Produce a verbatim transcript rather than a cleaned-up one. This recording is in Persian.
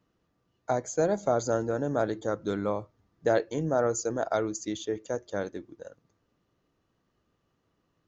اکثر فرزندان ملک عبدالله در این مراسم عروسی شرکت کرده بودند.